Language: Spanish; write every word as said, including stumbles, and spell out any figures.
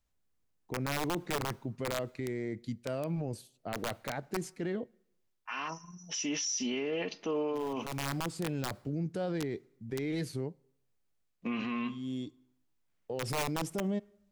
con algo que recuperaba, que quitábamos aguacates, creo. Ah, sí es cierto. Poníamos en la punta de, de eso Ujú. y, o sea, honestamente.